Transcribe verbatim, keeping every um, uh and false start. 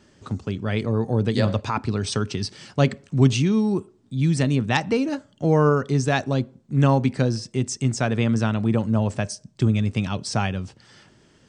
complete, right? Or or the, you yep. know, the popular searches. Like, would you use any of that data? Or is that like, no, because it's inside of Amazon and we don't know if that's doing anything outside of